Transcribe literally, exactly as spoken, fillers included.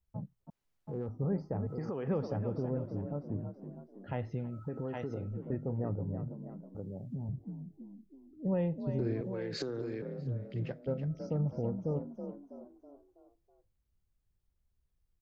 我有时会想，其实我也是有想过这个问题，到底开心会不会是人最重要的呢？嗯，因为其实，对，我也是，嗯，你讲，人生活着